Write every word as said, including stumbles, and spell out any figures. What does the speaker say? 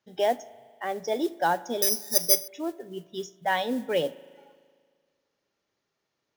Get Angelica telling her the truth with his dying breath.